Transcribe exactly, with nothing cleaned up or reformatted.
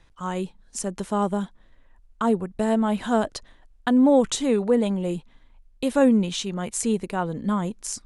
"Ay," said the father, "I would bear my hurt, and more too willingly, if only she might see the gallant knights."